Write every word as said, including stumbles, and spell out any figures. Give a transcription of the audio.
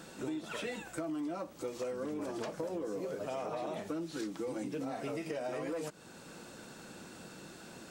It'll be cheap coming up because I wrote on Polaroid. Uh-huh. It's expensive going back. He did, uh,